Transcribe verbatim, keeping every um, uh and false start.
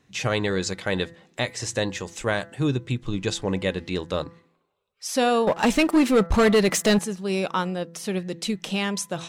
China as a kind of existential threat? Who are the people who just want to get a deal done? So I think we've reported extensively on the sort of the two camps, the